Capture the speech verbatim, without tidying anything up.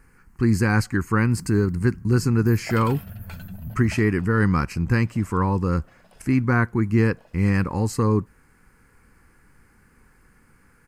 Please ask your friends to vi- listen to this show. Appreciate it very much. And thank you for all the feedback we get, and also